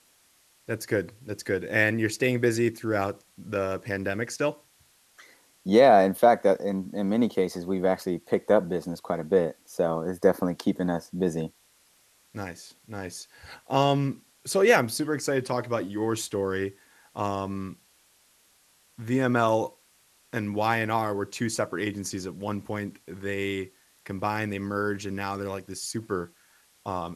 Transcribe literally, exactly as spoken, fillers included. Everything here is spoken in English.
That's good. That's good. And you're staying busy throughout the pandemic still? Yeah, in fact, uh, in in many cases, we've actually picked up business quite a bit, so it's definitely keeping us busy. Nice, nice. Um, so yeah, I'm super excited to talk about your story. Um, V M L and Y N R were two separate agencies. At one point, they combined, they merged, and now they're like this super um,